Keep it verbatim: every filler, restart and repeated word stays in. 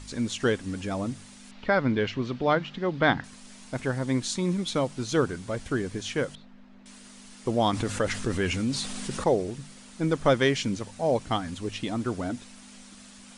in the Strait of Magellan, Cavendish was obliged to go back after having seen himself deserted by three of his ships. The want of fresh provisions, the cold, and the privations of all kinds which he underwent,